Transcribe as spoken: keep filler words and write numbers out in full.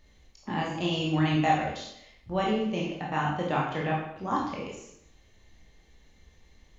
as a morning beverage. What do you think about the Doctor Lattes?